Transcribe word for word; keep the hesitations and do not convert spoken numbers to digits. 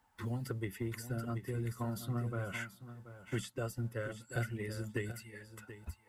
won't be fixed until the consumer version, which doesn't have a release date yet.